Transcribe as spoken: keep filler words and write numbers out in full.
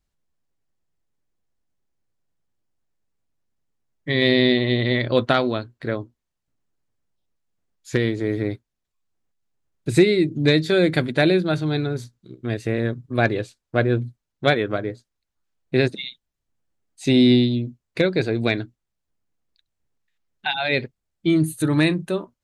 Eh, Ottawa, creo. Sí, sí, sí. Sí, de hecho, de capitales más o menos me sé varias, varias, varias, varias. Es así, sí, creo que soy bueno. A ver, instrumento.